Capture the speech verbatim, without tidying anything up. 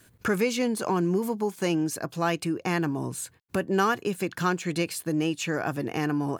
Provisions on movable things apply to animals, but not if it contradicts the nature of an animal